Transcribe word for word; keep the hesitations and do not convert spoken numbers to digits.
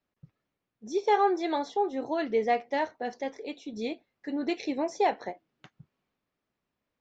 Différentes dimensions du rôle des acteurs peuvent être étudiées que nous décrivons ci-après.